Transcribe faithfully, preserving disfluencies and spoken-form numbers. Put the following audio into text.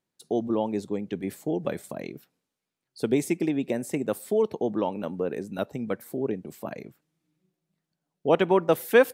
oblong is going to be four by five. So basically we can say the fourth oblong number is nothing but four into five. What about the fifth